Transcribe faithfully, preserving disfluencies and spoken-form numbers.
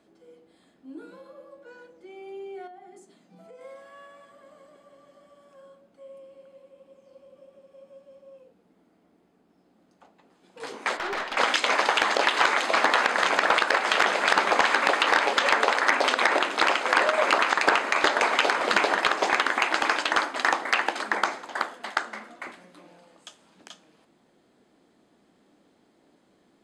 Nobody has felt thee.